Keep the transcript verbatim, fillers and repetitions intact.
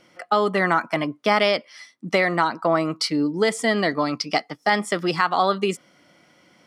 oh, they're not going to get it. They're not going to listen. They're going to get defensive. We have all of these